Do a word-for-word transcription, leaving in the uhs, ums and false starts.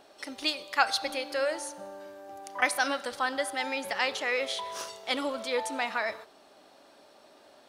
Complete couch potatoes are some of the fondest memories that I cherish and hold dear to my heart.